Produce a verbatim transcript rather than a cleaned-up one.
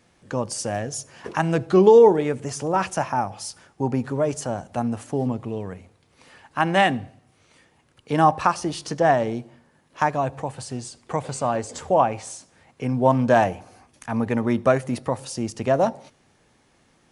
God says, and the glory of this latter house will be greater than the former glory. And then, in our passage today, Haggai prophesies, prophesies twice in one day. And we're going to read both these prophecies together.